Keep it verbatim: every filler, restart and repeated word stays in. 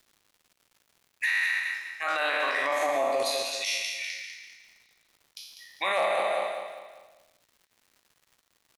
Ándale, porque no fumo, entonces. Bueno,